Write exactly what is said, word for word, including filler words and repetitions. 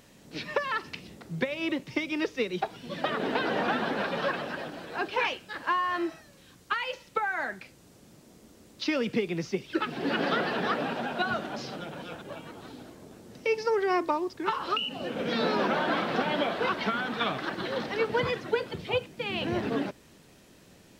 Baby pig in the city. Okay, um, iceberg. Chili pig in the city. Boat. Pigs don't drive boats, girl. Oh. Time up. Time's up. I mean, what is with the pig thing?